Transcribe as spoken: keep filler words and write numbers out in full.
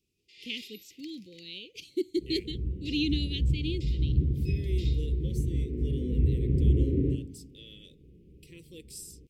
Catholic schoolboy. Yeah. What do you know about Saint Anthony? Very, li- mostly little and anecdotal, but uh, Catholics